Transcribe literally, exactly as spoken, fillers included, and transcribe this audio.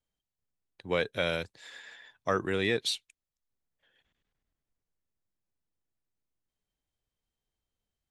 to what uh, art really is.